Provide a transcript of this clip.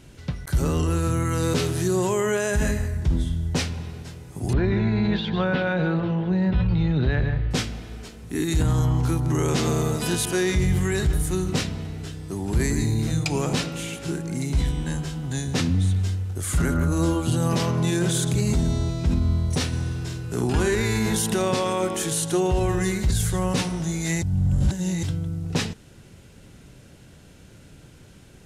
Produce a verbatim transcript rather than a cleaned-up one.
Color of your eyes, the way you smile when you laugh, your younger brother's favorite food, the way you watch the evening news, the freckles on your skin, the way you start your stories from the end.